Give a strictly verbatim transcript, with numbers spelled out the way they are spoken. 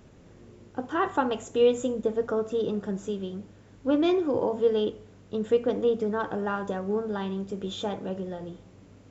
apart from experiencing difficulty in conceiving, women who ovulate infrequently do not allow their womb lining to be shed regularly